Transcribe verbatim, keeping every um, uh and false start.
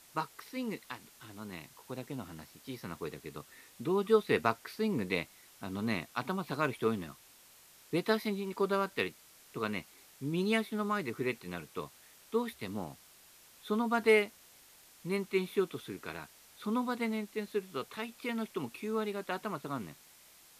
バックスイング、あ、あのね、ここだけの話、小さな声だけど、同情生、バックスイングで、あのね、頭下がる人多いのよ。ベタ足にこだわったりとかね、右足の前で振れってなると、どうしても、その場で捻転しようとするから、その場で捻転すると、大抵の人もきゅう割方頭下がるねん。